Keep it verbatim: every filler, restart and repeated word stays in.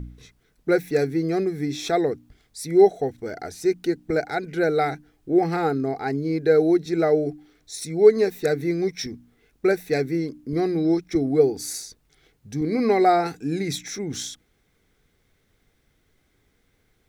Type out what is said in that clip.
kple fiavi nyɔnuvi Charlotte siwo xɔ ƒe asieke kple adre la wo hã nɔ anyi ɖe wo dzilawo siwo nye fiavi ŋutsu kple fiavi nyɔnuwo tso Wales. Dununɔla Liz Truss